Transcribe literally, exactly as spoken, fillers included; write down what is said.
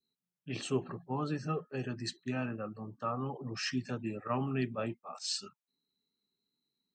Il suo proposito era di spiare da lontano l'uscita di Romney By Pass.